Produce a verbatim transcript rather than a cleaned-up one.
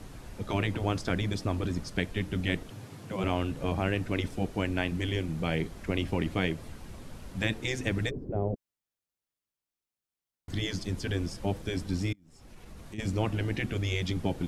According to one study, this number is expected to get to around one hundred twenty-four point nine million by twenty forty-five. There is evidence now increased incidence of this disease is not limited to the aging population.